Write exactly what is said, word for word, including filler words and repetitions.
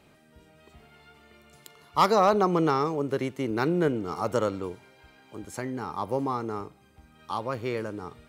ಆಗ ನಮ್ಮನ್ನು ಒಂದು ರೀತಿ ನನ್ನನ್ನು ಅದರಲ್ಲೂ ಒಂದು ಸಣ್ಣ ಅವಮಾನ ಅವಹೇಳನ